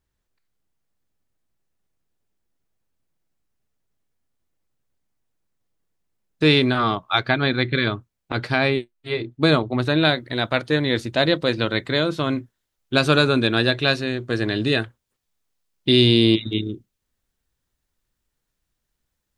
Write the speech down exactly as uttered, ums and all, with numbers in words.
Sí, no, acá no hay recreo. Acá hay, eh, bueno, como está en la, en la parte universitaria, pues los recreos son las horas donde no haya clase, pues en el día. Y,